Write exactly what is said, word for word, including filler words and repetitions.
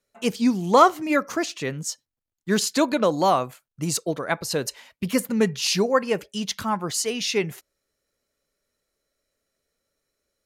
If you love Mere Christians, you're still going to love these older episodes because the majority of each conversation